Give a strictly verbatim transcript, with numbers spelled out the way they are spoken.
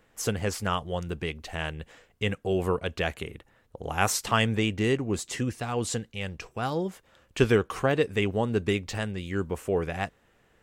Wisconsin has not won the Big Ten in over a decade. The last time they did was two thousand twelve. To their credit, they won the Big Ten the year before that.